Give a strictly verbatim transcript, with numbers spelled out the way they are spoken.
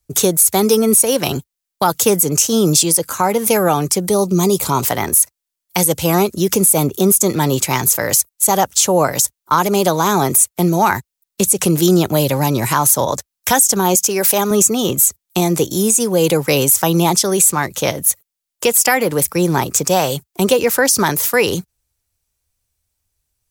kids spending and saving, while kids and teens use a card of their own to build money confidence. As a parent, you can send instant money transfers, set up chores, automate allowance, and more. It's a convenient way to run your household, customized to your family's needs, and the easy way to raise financially smart kids. Get started with Greenlight today and get your first month free